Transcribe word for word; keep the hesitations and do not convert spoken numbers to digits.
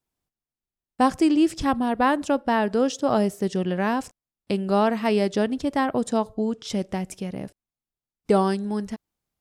وقتی لیف کمربند را برداشت و آهسته جلو رفت، انگار هیجانی که در اتاق بود شدت گرفت. داین منتظر